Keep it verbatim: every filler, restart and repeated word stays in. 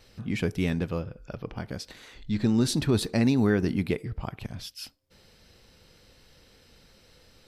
usually at the end of a of a podcast. You can listen to us anywhere that you get your podcasts.